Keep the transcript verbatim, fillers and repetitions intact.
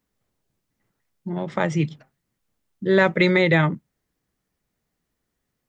No, fácil. La primera,